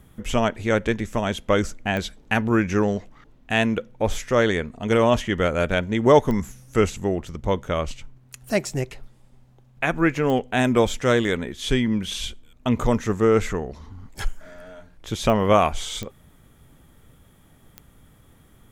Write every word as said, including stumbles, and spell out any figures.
website he identifies both as Aboriginal and Australian. I'm going to ask you about that, Anthony. Welcome, first of all, to the podcast. Thanks, Nick. Aboriginal and Australian, it seems uncontroversial uh, to some of us.